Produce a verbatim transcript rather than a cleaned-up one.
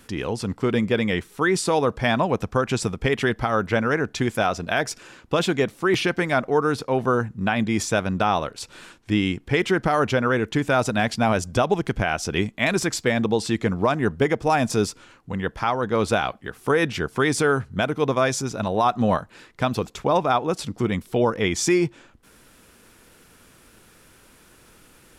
deals, including getting a free solar panel with the purchase of the Patriot Power Generator two thousand X. Plus, you'll get free shipping on orders over ninety-seven dollars. The Patriot Power Generator two thousand X now has double the capacity and is expandable so you can run your big appliances when your power goes out. Your fridge, your freezer, medical devices, and a lot more. Comes with twelve outlets, including four A C,